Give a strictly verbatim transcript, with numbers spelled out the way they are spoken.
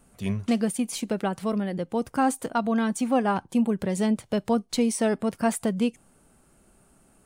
Tin. Ne găsiți și pe platformele de podcast. Abonați-vă la Timpul Prezent, pe Podchaser, Podcast Addict.